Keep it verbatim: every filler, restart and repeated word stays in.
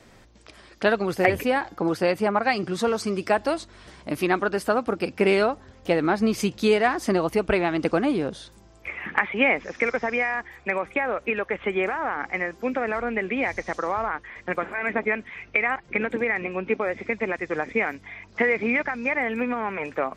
Claro, como usted decía, como usted decía, Marga, incluso los sindicatos, en fin, han protestado porque creo que además ni siquiera se negoció previamente con ellos. Así es, es que lo que se había negociado y lo que se llevaba en el punto de la orden del día que se aprobaba en el Consejo de Administración era que no tuvieran ningún tipo de exigencia en la titulación. Se decidió cambiar en el mismo momento.